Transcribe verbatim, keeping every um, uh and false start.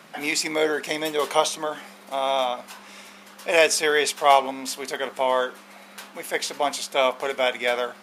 The U C motor came into a customer. Uh, it had serious problems. We took it apart. We fixed a bunch of stuff, put it back together.